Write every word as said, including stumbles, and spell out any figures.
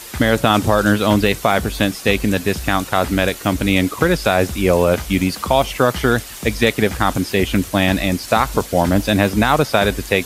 Marathon Partners owns a five percent stake in the discount cosmetic company and criticized E L F Beauty's cost structure, executive compensation plan, and stock performance, and has now decided to take